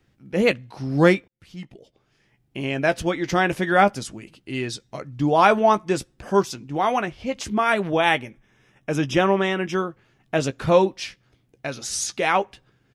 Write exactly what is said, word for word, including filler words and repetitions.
they had great people. And that's what you're trying to figure out this week is, uh, do I want this person? Do I want to hitch my wagon as a general manager, as a coach, as a scout